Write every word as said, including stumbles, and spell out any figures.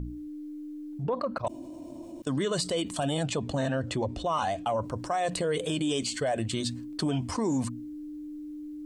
Book a call. The Real Estate Financial Planner to apply our proprietary A D H strategies to improve